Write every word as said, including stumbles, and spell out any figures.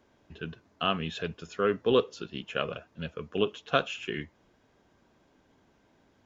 armies had to throw bullets at each other, and if a bullet touched you,